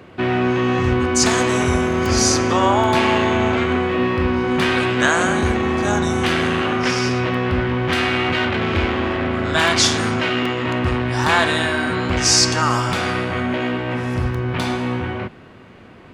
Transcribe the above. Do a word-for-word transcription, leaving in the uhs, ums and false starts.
Tennis ball, nine pennies, matching hat and scarf.